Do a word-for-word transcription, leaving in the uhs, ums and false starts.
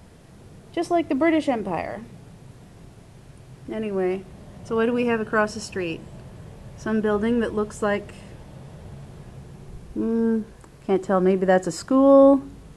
Just like the British Empire. Anyway, so what do we have across the street? Some building that looks like, hmm, can't tell, maybe that's a school,